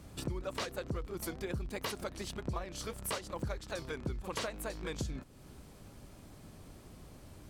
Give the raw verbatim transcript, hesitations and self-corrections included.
Ich nur in der Freizeit rappe, sind deren Texte verglichen mit meinen Schriftzeichen auf Kalksteinwänden von Steinzeitmenschen.